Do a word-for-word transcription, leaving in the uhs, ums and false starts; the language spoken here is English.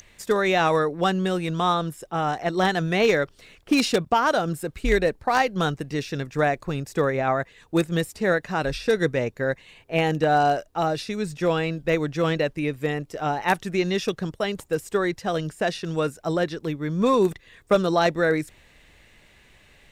Story Hour, One Million Moms, uh, Atlanta Mayor Keisha Bottoms appeared at Pride Month edition of Drag Queen Story Hour with Miss Terracotta Sugarbaker, and uh, uh, she was joined. They were joined at the event uh, after the initial complaints. The storytelling session was allegedly removed from the library's